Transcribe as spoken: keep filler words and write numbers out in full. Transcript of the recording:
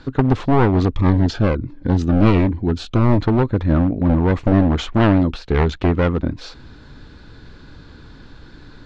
The look of the floor was upon his head, as the maid, who had stolen to look at him when the rough men were swearing upstairs, gave evidence.